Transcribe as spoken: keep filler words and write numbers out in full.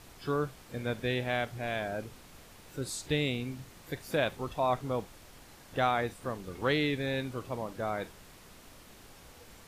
in that they have had sustained success. We're talking about guys from the Ravens. We're talking about guys